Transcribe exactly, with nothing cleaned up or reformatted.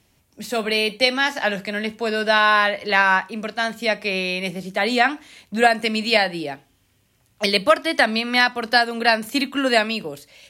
sobre temas a los que no les puedo dar la importancia que necesitarían durante mi día a día. El deporte también me ha aportado un gran círculo de amigos